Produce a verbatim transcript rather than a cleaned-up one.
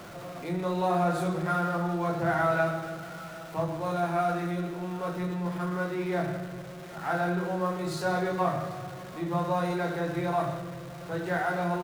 إن الله سبحانه وتعالى فضل هذه الأمة المحمدية على الأمم السابقة بفضائل كثيرة، فجعلها